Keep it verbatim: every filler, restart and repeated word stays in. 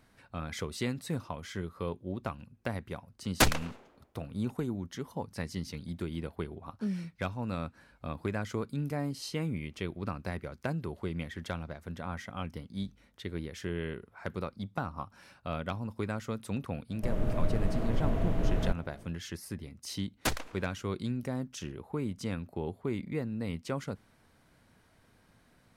呃，首先最好是和五党代表进行统一会晤之后再进行一对一的会晤哈。嗯，然后呢，呃，回答说应该先与这个五党代表单独会面，是占了百分之二十二点一，这个也是还不到一半哈。呃，然后呢，回答说总统应该无条件的进行让步，是占了百分之十四点七。回答说应该只会见国会院内交涉。